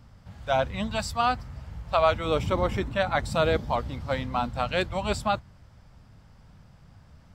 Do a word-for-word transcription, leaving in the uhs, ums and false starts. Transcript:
در این قسمت توجه داشته باشید که اکثر پارکینگ های این منطقه دو قسمت